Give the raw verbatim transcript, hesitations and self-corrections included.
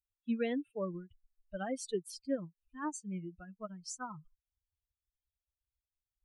He ran forward, but I stood still, fascinated by what I saw.